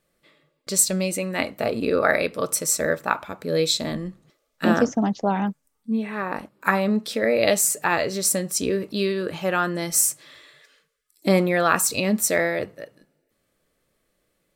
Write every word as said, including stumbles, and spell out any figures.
just amazing that, that you are able to serve that population. Thank um, you so much, Laura. Yeah. I'm curious, uh, just since you, you hit on this in your last answer,